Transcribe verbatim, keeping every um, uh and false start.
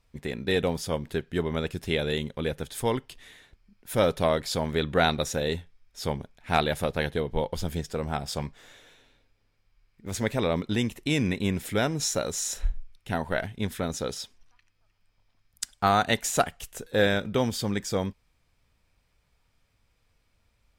LinkedIn. Det är de som typ jobbar med rekrytering och letar efter folk. Företag som vill branda sig som härliga företag att jobba på. Och sen finns det de här som, vad ska man kalla dem? LinkedIn-influencers kanske, influencers. Ja, exakt. De som liksom